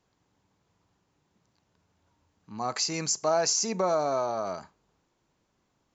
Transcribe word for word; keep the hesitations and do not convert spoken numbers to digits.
максим спасибо